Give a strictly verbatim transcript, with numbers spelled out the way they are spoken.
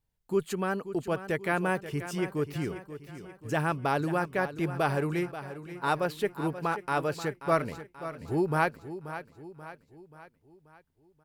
कुचमान उपत्यकामा खिचिएको थियो, जहाँ बालुवाका टिब्बाहरूले आवश्यक रूपमा आवश्यक पर्ने भूभाग